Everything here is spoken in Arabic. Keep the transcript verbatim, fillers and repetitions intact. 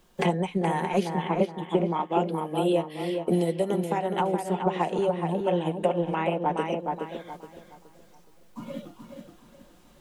إن إحنا عِشنا حاجات كتير مع بعض، وإن هي إن ده أنا فعلًا أول صُحبة حقيقية، وإن هُم اللي هيفضلوا معايا بعد كده.